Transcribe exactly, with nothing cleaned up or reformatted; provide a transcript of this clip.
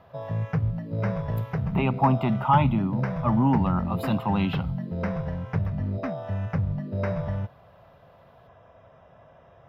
They appointed Kaidu a ruler of Central Asia.